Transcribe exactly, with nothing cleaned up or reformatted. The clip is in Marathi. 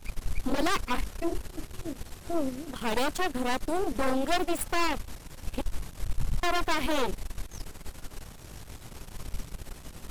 मला भाड्याच्या घरातून डोंगर दिसतात. हे फरक आहे.